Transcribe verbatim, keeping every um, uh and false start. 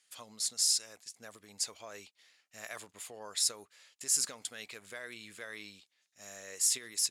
homelessness. Uh, it's never been so high uh, ever before. So this is going to make a very, very uh, serious